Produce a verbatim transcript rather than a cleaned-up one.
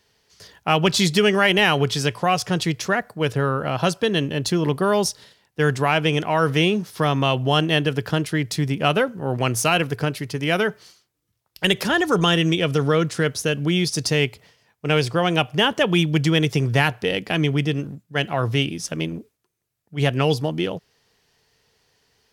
uh, what she's doing right now, which is a cross-country trek with her uh, husband and, and two little girls. They're driving an R V from uh, one end of the country to the other, or one side of the country to the other. And it kind of reminded me of the road trips that we used to take when I was growing up. Not that we would do anything that big. I mean, we didn't rent R Vs. I mean, we had an Oldsmobile.